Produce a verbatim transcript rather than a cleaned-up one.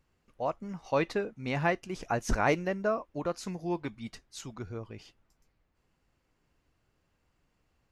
Orten heute mehrheitlich als Rheinländer oder zum Ruhrgebiet zugehörig.